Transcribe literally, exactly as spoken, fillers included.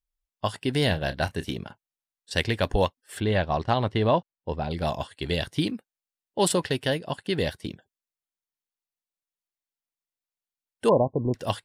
arkivere dette teamet. Så jeg klikker på flere alternativer og velger arkiver team, og så klikker jeg arkiver team. Da er dette blitt ark